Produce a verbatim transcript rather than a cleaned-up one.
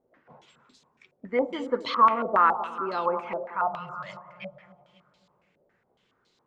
This is the power box we always have problems with.